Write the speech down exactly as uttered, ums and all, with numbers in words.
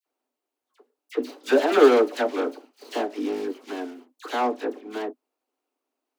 The Emerald Tablet that you um, crowd that you might